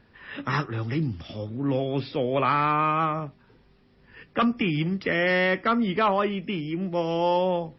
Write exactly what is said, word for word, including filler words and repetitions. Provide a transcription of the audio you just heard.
額娘你唔好囉嗦啦。咁點啫？咁而家可以點？